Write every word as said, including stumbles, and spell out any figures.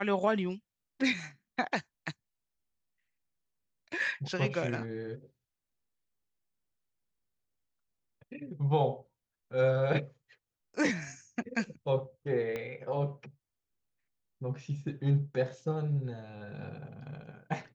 Le roi lion. Je Pourquoi rigole, hein. tu... Bon. Euh, ok, ok. Donc si c'est une personne... euh,